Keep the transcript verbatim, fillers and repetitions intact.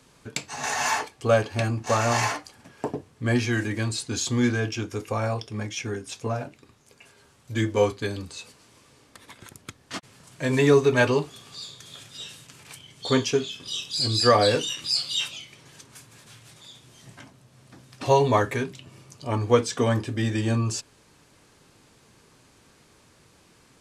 flat hand file. Measure it against the smooth edge of the file to make sure it's flat. Do both ends. Anneal the metal, quench it and dry it. Hallmark it on what's going to be the ends.